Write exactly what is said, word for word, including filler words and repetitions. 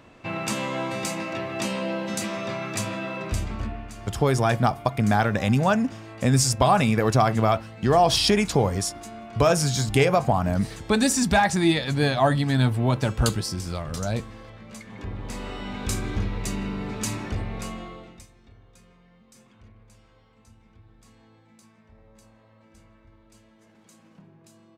The toy's life not fucking matter to anyone? And this is Bonnie that we're talking about. You're all shitty toys. Buzz has just gave up on him. But this is back to the the argument of what their purposes are, right?